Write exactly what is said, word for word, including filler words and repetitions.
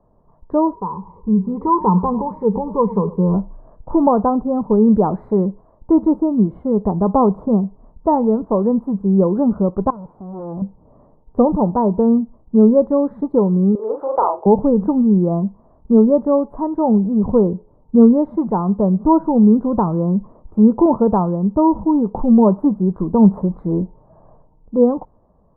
州法以及州长办公室工作守则。库莫当天回应表示，对这些女士感到抱歉，但仍否认自己有任何不当行为。总统拜登、纽约州十九名民主党国会众议员、纽约州参众议会、纽约市长等多数民主党人及共和党人都呼吁库莫自己主动辞职。连